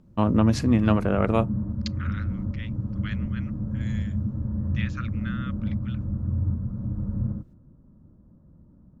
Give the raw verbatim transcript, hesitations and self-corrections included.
No, no me sé ni el nombre, la verdad. Ah, ok. Bueno, bueno. Eh, ¿tienes alguna película?